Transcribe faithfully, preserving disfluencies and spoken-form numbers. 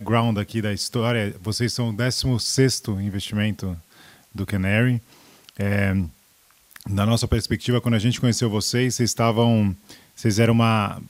ground aqui da história, vocês são o décimo sexto investimento do Canary. É, na nossa perspectiva, quando a gente conheceu vocês, vocês estavam, vocês eram uma,